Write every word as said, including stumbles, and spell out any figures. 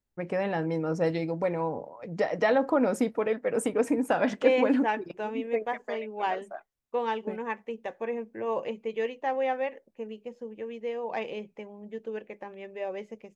Me quedo en las mismas, o sea, yo digo, bueno, ya, ya lo conocí por él, pero sigo sin saber qué fue lo que Exacto, a mí me hizo, en qué pasa película igual sale. con Sí. algunos artistas. Por ejemplo, este, yo ahorita voy a ver que vi que subió video, eh, este, un youtuber que también veo a veces que